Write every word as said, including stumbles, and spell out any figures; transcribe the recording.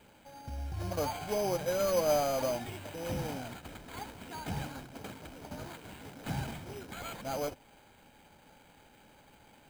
I'm gonna throw an arrow at him. Boom. Not with.